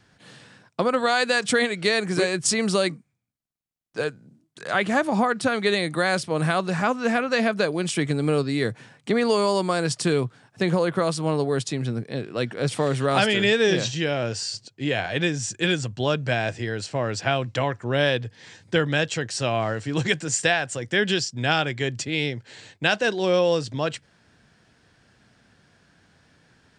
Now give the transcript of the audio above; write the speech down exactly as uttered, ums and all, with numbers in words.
I'm gonna ride that train again because it seems like that I have a hard time getting a grasp on how the how the, how do they have that win streak in the middle of the year. Give me Loyola minus two. I think Holy Cross is one of the worst teams in the like as far as roster. I mean, it is yeah. just yeah, it is it is a bloodbath here as far as how dark red their metrics are. If you look at the stats, like they're just not a good team. Not that Loyola is much